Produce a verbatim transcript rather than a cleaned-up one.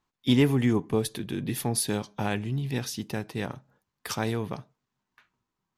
Il évolue au poste de défenseur à l'Uniwersytatea Krajowa.